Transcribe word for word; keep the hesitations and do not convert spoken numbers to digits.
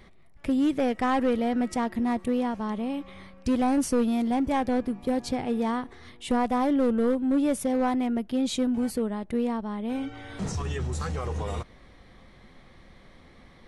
ခရီးသည်ကားတွေလည်းမကြာခဏတွေ့ရပါတယ်ဒီလမ်းဆိုရင်လမ်းပြတော်သူပြောချက်အရာရွာတိုင်းလိုလိုမူရစ်ဆဲဝါးနဲ့မကင်းရှင်းဘူးဆိုတာတွေ့ရပါတယ်